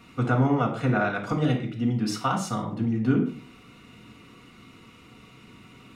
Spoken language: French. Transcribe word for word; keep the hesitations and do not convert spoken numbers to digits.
notamment après la, la première épidémie de SRAS hein, en deux mille deux.